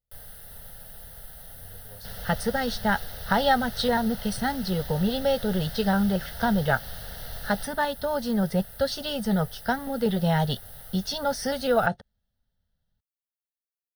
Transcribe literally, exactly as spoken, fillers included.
発売したハイアマチュア向け さんじゅうごミリメートル 一眼レフカメラ。発売当時の Z シリーズの基幹モデルであり、いちの数字を後